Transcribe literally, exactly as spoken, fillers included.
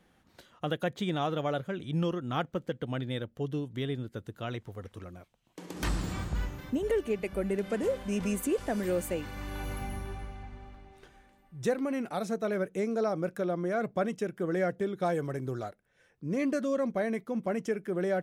அந்த கட்சியின் ஆதரவாளர்கள் இன்னொரு நாற்பத்தெட்டு மணி நேர பொது வேலைநிறுத்தத்துக்கு அழைப்பு விடுத்துள்ளனர். நீங்கள் கேட்டுக்கொண்டிருப்பது பிபிசி தமிழோசை. ஜெர்மனியின் அரச தலைவர் ஏங்கலா மெர்க்கல் அம்மையார் பனிச்சறுக்கு விளையாட்டில் காயமடைந்துள்ளார். நீண்ட தூரம் பயணிக்கும் பனிச்சறுக்கு விளையாட்டு